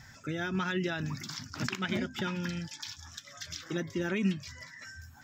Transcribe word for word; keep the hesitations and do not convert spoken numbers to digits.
Kaya mahal yan kasi mahirap siyang tilad-tilarin.